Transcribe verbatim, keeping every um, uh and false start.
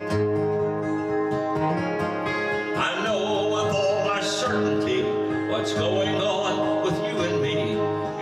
I know with all my certainty what's going on with you and me.